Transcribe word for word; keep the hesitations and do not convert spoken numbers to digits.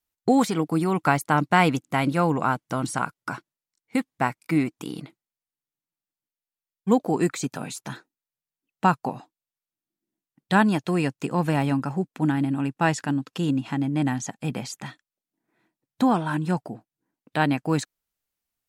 Uusi luku julkaistaan päivittäin jouluaattoon saakka. Hyppää kyytiin. Luku yksitoista. Pako. Danja tuijotti ovea, jonka huppunainen oli paiskannut kiinni hänen nenänsä edestä. Tuolla on joku, Danja kuiskasi